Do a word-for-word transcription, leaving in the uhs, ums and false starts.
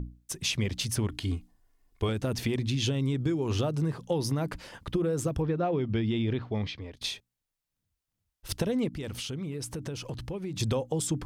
śmierci córki. Poeta twierdzi, że nie było żadnych oznak, które zapowiadałyby jej rychłą śmierć. W terenie pierwszym jest też odpowiedź do osób